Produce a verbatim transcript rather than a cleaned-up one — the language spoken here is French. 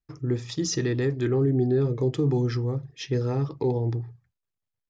Le fils est l'élève de l'enlumineur ganto-brugeois Girard Orambeau.